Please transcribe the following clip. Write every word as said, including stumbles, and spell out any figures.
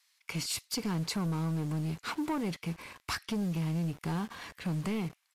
쉽지가 않죠. 마음의 문이 한 번에 이렇게 바뀌는 게 아니니까. 그런데